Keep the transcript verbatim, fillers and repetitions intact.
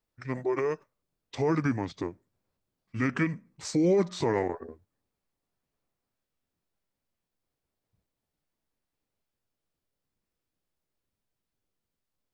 Number है, third भी मस्त है, लेकिन फोर्थ सड़ा हुआ है।